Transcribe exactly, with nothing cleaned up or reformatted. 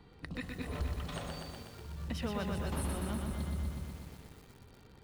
Ich hole mal das letzte, ne?